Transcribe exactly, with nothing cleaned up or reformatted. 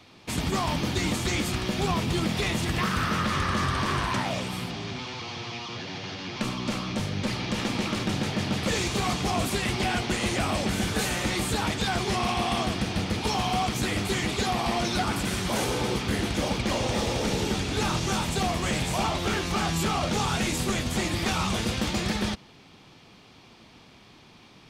From disease, won't you get your knife? Decomposing embryo inside the wall, what's eating your lungs? Open your door. Laboratories of infection, bodies ripped in half.